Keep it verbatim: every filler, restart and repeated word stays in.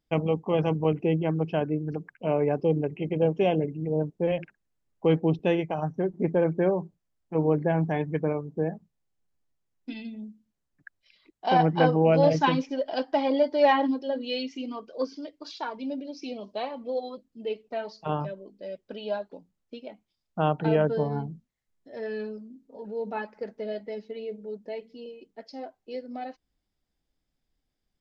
सब लोग को सब बोलते हैं कि हम लोग शादी मतलब अ, या तो लड़के की तरफ से या लड़की की तरफ से। कोई पूछता है कि कहाँ से किस तरफ से हो, तो बोलते हैं हम साइंस की तरफ से हैं। हम्म। अ, तो अ, मतलब वो वो वाला है कि। साइंस के अ, पहले तो यार मतलब यही सीन होता उसमें, उस शादी में भी जो सीन होता है वो देखता है उसको, हाँ। क्या बोलते हैं, प्रिया को। ठीक है। हाँ प्रिया अब को, हाँ। अ, वो बात करते रहते हैं, फिर ये बोलता है कि अच्छा ये तुम्हारा